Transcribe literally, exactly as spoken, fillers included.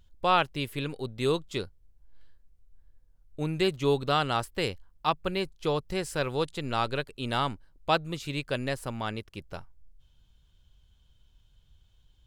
भारती film उद्योग च उं'दे जोगदान आस्तै अपने चौथे सर्वोच्च नागरक इनाम, पद्म श्री कन्नै सम्मानत कीता।